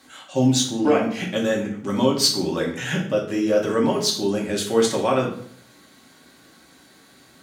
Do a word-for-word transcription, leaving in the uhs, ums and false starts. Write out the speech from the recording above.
homeschooling right. and then remote schooling. But the uh, the remote schooling has forced a lot of